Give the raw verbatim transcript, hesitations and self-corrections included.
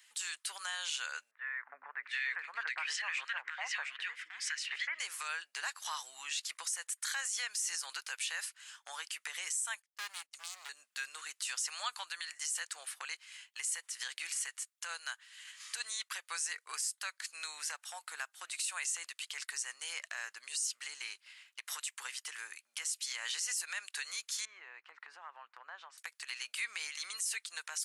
du tournage du concours de cuisine, le journal Le Parisien aujourd'hui en France a suivi les bénévoles de la Croix-Rouge qui, pour cette treizième saison de Top Chef, ont récupéré cinq tonnes et demie de nourriture. C'est moins qu'en deux mille dix-sept où on frôlait les sept virgule sept tonnes. Tony, préposé au stock, nous apprend que la production essaye depuis quelques années euh, de mieux cibler les, les produits pour éviter le gaspillage. Et c'est ce même Tony qui, euh, quelques heures avant le tournage, inspecte les légumes et élimine ceux qui ne passent